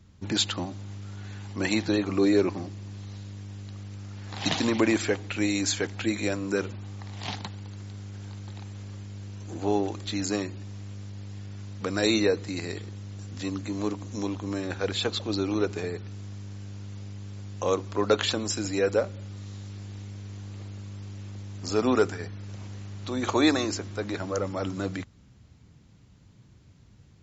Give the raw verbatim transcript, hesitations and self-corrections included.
Scientist हूं, मैं ही तो एक लॉयर हूं। इतनी बड़ी फैक्ट्री, इस फैक्ट्री के अंदर वो चीजें बनाई जाती है जिनकी मुल्क मुल्क में हर शख्स को जरूरत है, और प्रोडक्शन से ज्यादा जरूरत है, तो ये हो ही नहीं सकता कि हमारा माल न बिके।